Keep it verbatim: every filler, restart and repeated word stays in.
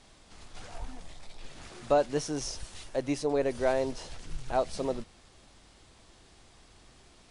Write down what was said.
But this is a decent way to grind out some of the